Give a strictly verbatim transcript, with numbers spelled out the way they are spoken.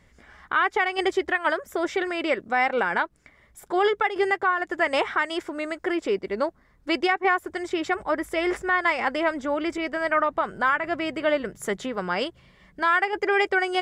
ആ ചടങ്ങിന്റെ ചിത്രങ്ങളും സോഷ്യൽ മീഡിയയിൽ വൈറലാണ്. സ്കൂളിൽ പഠിക്കുന്ന കാലത്ത് തന്നെ ഹനീഫ് മിമിക്രി ചെയ്തിരുന്നു. വിദ്യാഭ്യാസത്തിനു ശേഷം ഒരു സെയിൽസ്മാനായി അദ്ദേഹം ജോലി ചെയ്തതിനോടൊപ്പം നാടകവേദികളിലും സജീവമായി. നാടകത്തിലൂടെ തുടങ്ങിയ